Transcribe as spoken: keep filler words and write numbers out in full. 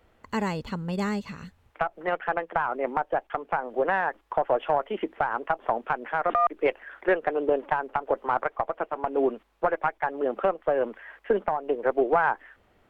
อะไรทำไม่ได้คะครับแนวทางดังกล่าวเนี่ยมาจากคำสั่งหัวหน้าคสช.ที่ สิบสามทับสองพันห้าร้อยสิบเอ็ด เรื่องการดำเนินการตามกฎหมายประกอบรัฐธรรมนูญว่าด้วยพรรคการเมืองเพิ่มเติมซึ่งตอนหนึ่งระบุว่า